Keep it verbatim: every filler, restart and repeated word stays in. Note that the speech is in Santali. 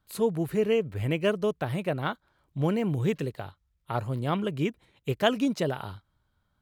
ᱥᱚ ᱵᱩᱯᱷᱮ ᱨᱮ ᱵᱷᱮᱱᱮᱜᱟᱨ ᱫᱚ ᱛᱟᱦᱮᱸ ᱠᱟᱱᱟ ᱢᱚᱱᱮ ᱢᱩᱦᱤᱛ ᱞᱮᱠᱟ ! ᱟᱨᱦᱚᱸ ᱧᱟᱢ ᱞᱟᱹᱜᱤᱫ ᱮᱠᱟᱞ ᱜᱤᱧ ᱪᱟᱞᱟᱜᱼᱟ ᱾